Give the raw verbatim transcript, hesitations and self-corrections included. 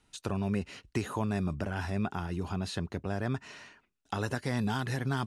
astronomy Tychonem Brahem a Johannesem Keplerem, ale také nádherná